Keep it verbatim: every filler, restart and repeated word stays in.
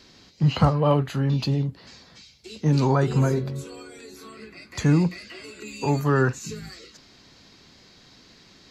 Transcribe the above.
Oh, wow, Dream Team in Like Mike two over